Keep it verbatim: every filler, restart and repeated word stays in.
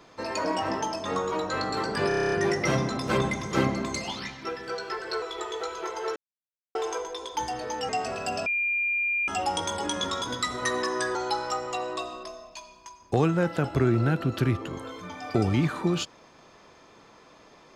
Όλα τα πρωινά του Τρίτου. Ο ήχος